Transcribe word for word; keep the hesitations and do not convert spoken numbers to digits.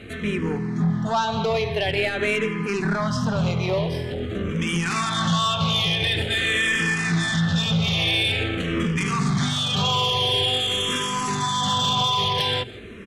vivo. ¿Cuándo entraré a ver el rostro de Dios? Mi alma tiene sed de ti, Dios mío.